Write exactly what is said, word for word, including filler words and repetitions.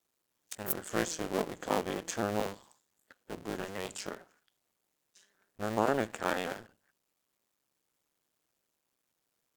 And it refers to what we call the eternal, the Buddha nature. Nirmanakaya